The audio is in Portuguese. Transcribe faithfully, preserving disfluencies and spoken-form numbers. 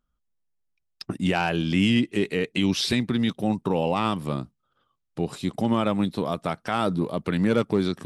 E ali é, é, eu sempre me controlava, porque como eu era muito atacado, a primeira coisa que